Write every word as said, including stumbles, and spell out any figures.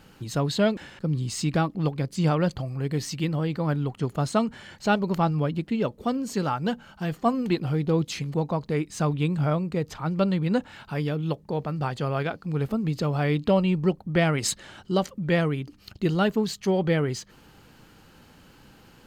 而受傷。咁而事隔六日之後咧，同類嘅事件可以講係陸續發生，散布嘅範圍亦都由昆士蘭呢係分別去到全國各地。受影響嘅產品裏邊呢係有六個品牌在內嘅，咁佢哋分別就係 Donnybrook Berries、Love Berry、Delightful Strawberries、